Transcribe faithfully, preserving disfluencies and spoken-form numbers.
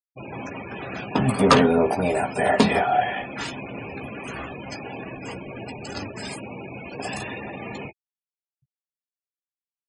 Give it a little clean up there too.